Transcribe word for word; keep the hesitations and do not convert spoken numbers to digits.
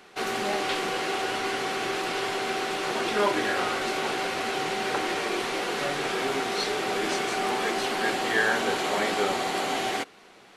I want you to open your eyes. There's an instrument here that's going to